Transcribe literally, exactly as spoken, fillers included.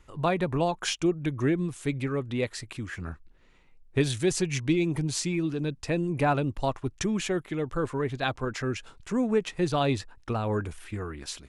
By the block stood the grim figure of the executioner, his visage being concealed in a ten-gallon pot with two circular perforated apertures through which his eyes glowered furiously.